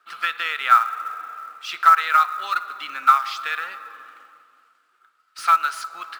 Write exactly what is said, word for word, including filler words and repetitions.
vederea și care era orb din naștere, s-a născut